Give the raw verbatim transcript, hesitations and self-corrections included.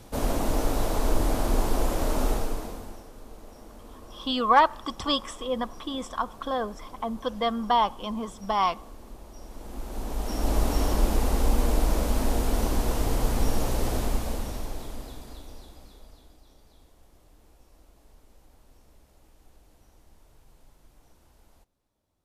He wrapped the twigs in a piece of cloth and put them back in his bag.